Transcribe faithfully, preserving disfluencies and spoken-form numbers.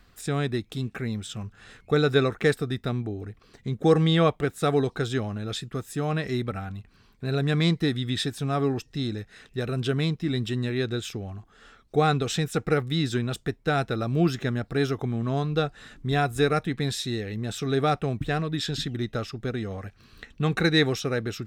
dei King Crimson, quella dell'orchestra di tamburi. In cuor mio apprezzavo l'occasione, la situazione e i brani. Nella mia mente vivisezionavo lo stile, gli arrangiamenti, l'ingegneria del suono. Quando, senza preavviso, inaspettata, la musica mi ha preso come un'onda, mi ha azzerato i pensieri, mi ha sollevato a un piano di sensibilità superiore. Non credevo sarebbe successo